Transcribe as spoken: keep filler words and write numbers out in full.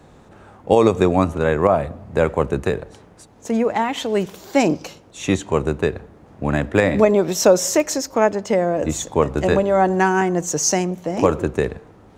All of the ones that I write, they're cuarteteras. So you actually think... She's cuartetera. When I play... When you're, so six is cuartetera. It's cuartetera. And when you're on nine, it's the same thing? Cuartetera.